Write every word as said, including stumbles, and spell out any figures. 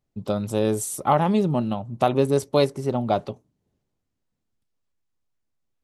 Entonces, ahora mismo no. Tal vez después quisiera un gato.